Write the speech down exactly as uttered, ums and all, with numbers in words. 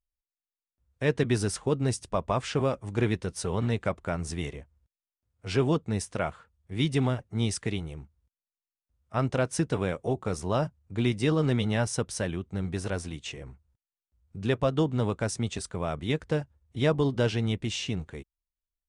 Это безысходность попавшего в гравитационный капкан зверя. Животный страх, видимо, неискореним. Антрацитовое око зла глядело на меня с абсолютным безразличием. Для подобного космического объекта я был даже не песчинкой.